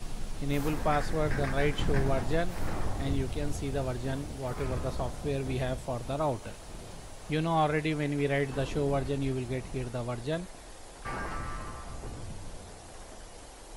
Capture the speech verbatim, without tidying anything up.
enable password, then right show version, and you can see the version whatever the software we have for the router. You know already when we write the show version, you will get here the version.